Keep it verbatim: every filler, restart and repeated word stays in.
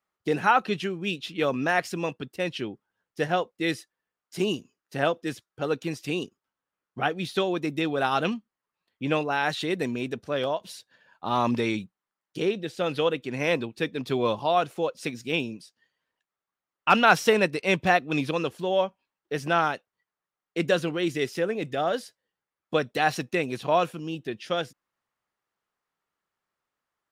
then how could you reach your maximum potential to help this team, to help this Pelicans team, right? We saw what they did without him. You know, last year they made the playoffs. Um, they gave the Suns all they can handle, took them to a hard-fought six games. I'm not saying that the impact when he's on the floor is not, it doesn't raise their ceiling. It does. But that's the thing. It's hard for me to trust